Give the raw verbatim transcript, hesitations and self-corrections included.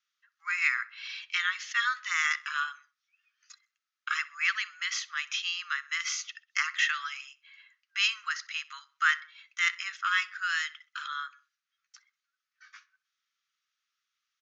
rare. And I found that um, I really missed my team. I missed actually being with people, but that if I could um,